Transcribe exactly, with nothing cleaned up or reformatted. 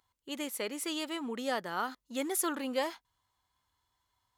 இதை சரி செய்யவே முடியாதா? என்ன சொல்றீங்க?